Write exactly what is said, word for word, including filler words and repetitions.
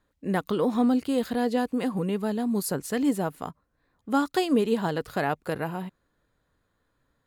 نقل و حمل کے اخراجات میں ہونے والا مسلسل اضافہ واقعی میری حالت خراب کر رہا ہے۔